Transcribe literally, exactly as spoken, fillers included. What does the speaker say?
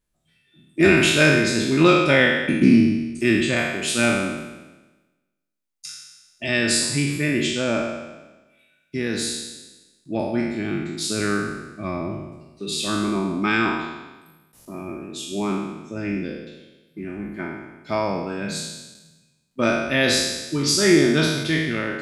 In our studies, as we look there in chapter seven, as he finished up his, what we can consider uh, the Sermon on the Mount, uh, is one thing that, you know, we kind of call this. But as we see in this particular